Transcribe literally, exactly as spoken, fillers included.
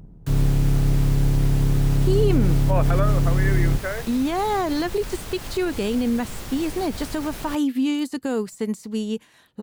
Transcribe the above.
Team. Oh, hello. How are you? You okay? Yeah, lovely to speak to you again in Rusby, isn't it? Just over five years ago since we